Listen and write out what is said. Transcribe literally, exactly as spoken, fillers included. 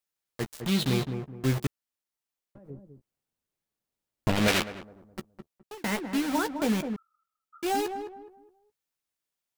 Excuse me, we've decided. Do you want them?